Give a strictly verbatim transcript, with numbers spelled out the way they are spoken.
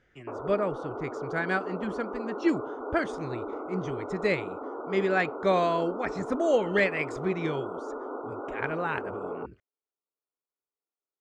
but also take some time out and do something that you personally enjoy today. Maybe like uh, watching some more Red X videos. We got a lot of them.